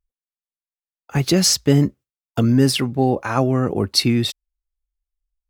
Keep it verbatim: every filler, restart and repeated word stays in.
I just spent a miserable hour or two